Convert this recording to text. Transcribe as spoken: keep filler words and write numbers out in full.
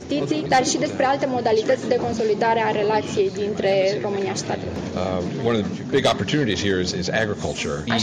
investiții, dar și despre alte modalități de consolidare a relației dintre România și Statele Unite. Uh, one of the big opportunities here is, is agriculture.